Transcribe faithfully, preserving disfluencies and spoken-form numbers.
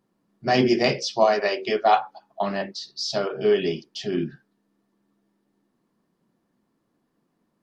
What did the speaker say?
Maybe that's why they give up on it so early too.